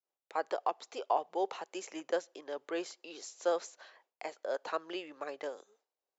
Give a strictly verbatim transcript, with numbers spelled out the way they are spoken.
but the optics of both parties' leaders in a brace each serves as a timely reminder.